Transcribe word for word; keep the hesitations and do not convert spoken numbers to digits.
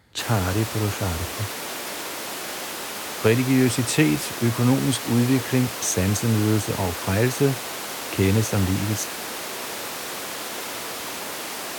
Tari Purushartha. Religiøsitet, økonomisk udvikling, sansenydelse og frelse kendes som livets